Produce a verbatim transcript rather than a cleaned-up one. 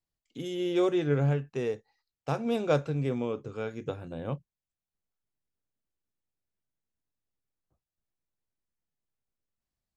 이 요리를 할 때 당면 같은 게 뭐 들어가기도 하나요?